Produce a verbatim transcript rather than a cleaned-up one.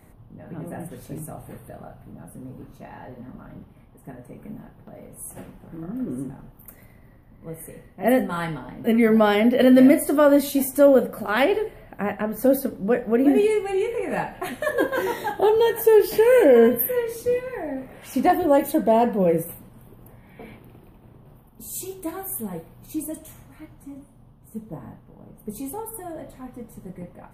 you know, because oh, that's what she saw through Philip, you know, so maybe Chad in her mind is kind of taking that place for her. Mm. So let's see. That's and in my mind. In your mind. And in the yeah. midst of all this, she's still with Clyde? I, I'm so, so what, what do you, what do you, what do you think of that? I'm not so sure. I'm not so sure. She definitely likes her bad boys. She does like, she's attracted to bad boys, but she's also attracted to the good guy.